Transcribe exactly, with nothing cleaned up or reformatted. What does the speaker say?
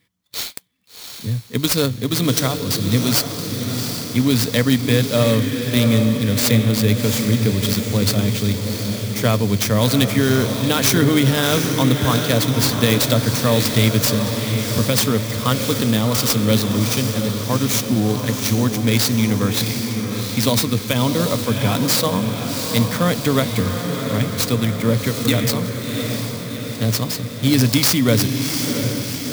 Yeah, it was a it was a metropolis. I mean, it was it was every bit of being in you know San Jose, Costa Rica, which is a place I actually traveled with Charles. And if you're not sure who we have on the podcast with us today, it's Doctor Charles Davidson, professor of conflict analysis and resolution at the Carter School at George Mason University. He's also the founder of Forgotten Song and current director, right? Still the director of Forgotten yeah. Song? That's awesome. He is a D C resident.